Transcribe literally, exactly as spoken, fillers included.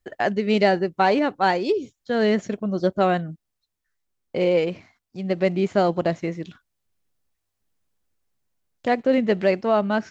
Ah, de- Mira, de país a país, yo debe ser cuando ya estaban eh, independizado, por así decirlo. ¿Qué actor interpretó a Max